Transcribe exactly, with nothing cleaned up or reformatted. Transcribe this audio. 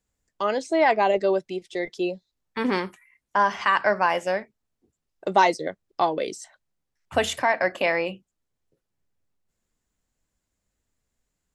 Honestly, I gotta go with beef jerky. Mm-hmm. Uh, hat or visor? A visor, always. Push cart or carry?